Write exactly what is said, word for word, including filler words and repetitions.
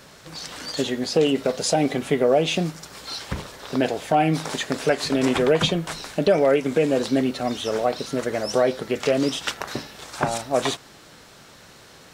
As you can see, you've got the same configuration, the metal frame which can flex in any direction, and don't worry, you can bend that as many times as you like, it's never going to break or get damaged. Uh, I'll just